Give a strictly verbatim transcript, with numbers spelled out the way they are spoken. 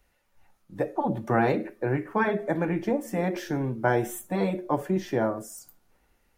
The outbreak required emergency action by state officials.